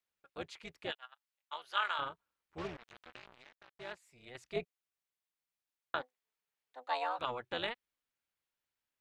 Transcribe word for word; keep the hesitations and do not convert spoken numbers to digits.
अचकीत केला हांव जाणा पूण त्या सी एस के तुका येवंक आवडटलें?